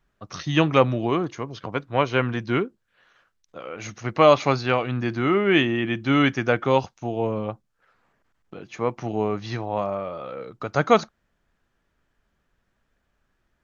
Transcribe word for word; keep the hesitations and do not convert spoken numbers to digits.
un triangle amoureux, tu vois, parce qu'en fait, moi, j'aime les deux. Euh, je pouvais pas choisir une des deux et les deux étaient d'accord pour, euh, bah, tu vois, pour euh, vivre euh, côte à côte.